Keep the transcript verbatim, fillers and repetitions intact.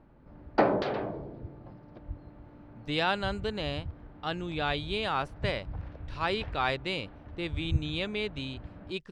दयानंद ने अनुयायियें आस्तै ठाई कायदें ते विनियमें दी इक